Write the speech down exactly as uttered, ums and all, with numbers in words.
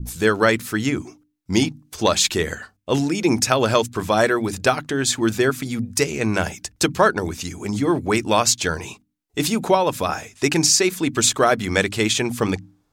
They're right for you. Meet PlushCare, a leading telehealth provider with doctors who are there for you day and night to partner with you in your weight loss journey. If you qualify, they can safely prescribe you medication from the